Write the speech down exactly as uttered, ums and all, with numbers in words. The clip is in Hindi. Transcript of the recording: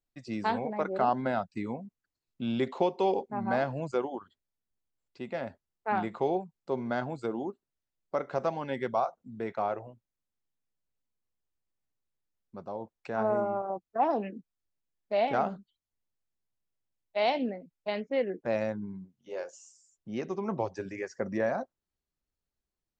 चीज हाँ हूँ सुनाई पर दे रहा है। काम में आती हूँ। लिखो तो हाँ मैं हाँ। हूं जरूर। ठीक है। हाँ। लिखो तो मैं हूं जरूर, पर खत्म होने के बाद बेकार हूं। बताओ क्या है ये। पेन। क्या। Pen. Pen. Pencil. Pen. Yes. ये तो तुमने बहुत जल्दी गेस कर दिया यार।